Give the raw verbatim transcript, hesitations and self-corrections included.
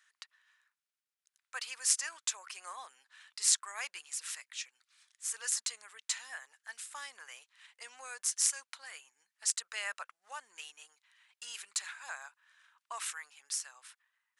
But he was still talking on, describing his affection, soliciting a return, and finally, in words so plain as to bear but one meaning, even to her, offering himself,